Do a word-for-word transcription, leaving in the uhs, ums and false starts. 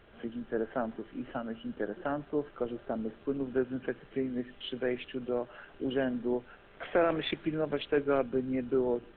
tych interesantów i samych interesantów, korzystamy z płynów dezynfekcyjnych przy wejściu do urzędu. Staramy się pilnować tego, aby nie było